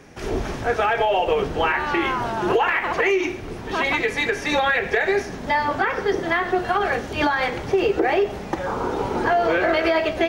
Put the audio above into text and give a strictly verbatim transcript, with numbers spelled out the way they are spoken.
Let's eyeball those black teeth. Black teeth? Does she need to see the sea lion dentist? No, black's just the natural color of sea lion's teeth, right? Oh, or maybe I could take